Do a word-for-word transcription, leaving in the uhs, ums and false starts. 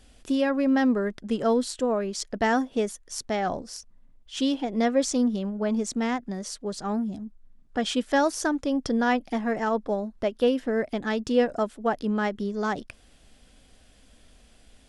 Thea remembered the old stories about his spells. She had never seen him when his madness was on him, but she felt something tonight at her elbow that gave her an idea of what it might be like.